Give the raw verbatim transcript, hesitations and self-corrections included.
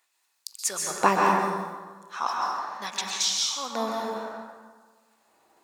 怎么办呢？好，那这个时候呢？